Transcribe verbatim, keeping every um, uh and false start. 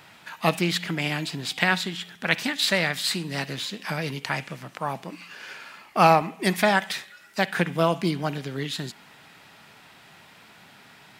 of these commands in this passage, but I can't say I've seen that as uh, any type of a problem. Um, in fact, that could well be one of the reasons